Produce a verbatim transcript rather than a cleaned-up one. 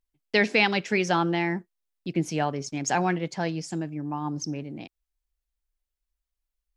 There's family trees on there. You can see all these names. I wanted to tell you some of your mom's maiden names.